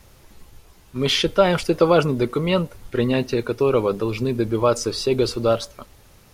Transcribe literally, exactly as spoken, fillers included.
Мы считаем, что это важный документ, принятия которого должны добиваться все государства.